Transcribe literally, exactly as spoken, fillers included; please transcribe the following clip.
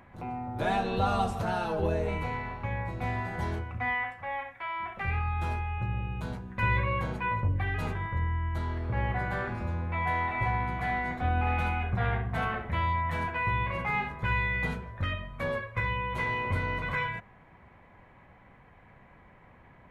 that lost highway.